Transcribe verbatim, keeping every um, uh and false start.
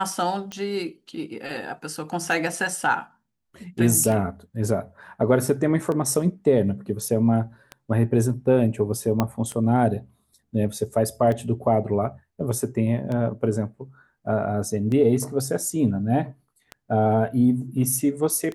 informação de que é, a pessoa consegue acessar. Entendi. Exato, exato. Agora você tem uma informação interna, porque você é uma, uma representante ou você é uma funcionária, né? Você faz parte do quadro lá. Você tem, uh, por exemplo, uh, as N D As que você assina, né? Uh, e, e se você